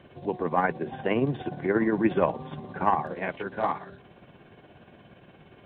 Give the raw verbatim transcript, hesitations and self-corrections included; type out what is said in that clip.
will provide the same superior results car after car.